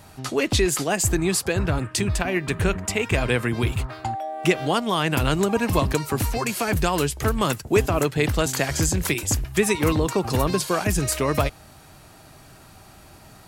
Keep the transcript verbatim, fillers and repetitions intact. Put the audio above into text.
which is less than you spend on Too Tired to Cook takeout every week. Get one line on unlimited welcome for forty-five dollars per month with AutoPay plus taxes and fees. Visit your local Columbus Verizon store by